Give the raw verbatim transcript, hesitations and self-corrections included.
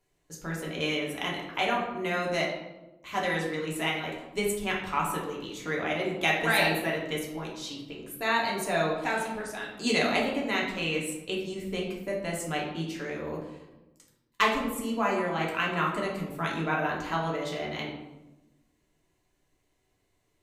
this person is. And I don't know that Heather is really saying, like, this can't possibly be true. I didn't get the right. sense that at this point she thinks that. And so, thousand percent. You know, I think in that case, if you think that this might be true, I can see why you're like, I'm not going to confront you about it on television and